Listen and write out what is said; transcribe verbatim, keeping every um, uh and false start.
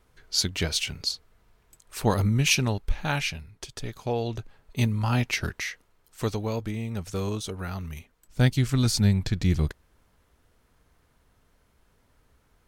Suggestions. For a missional passion to take hold in my church for the well-being of those around me. Thank you for listening to Devo.